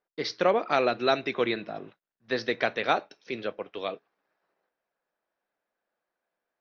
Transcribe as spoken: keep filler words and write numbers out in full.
Es troba a l'Atlàntic oriental: des de Kattegat fins a Portugal.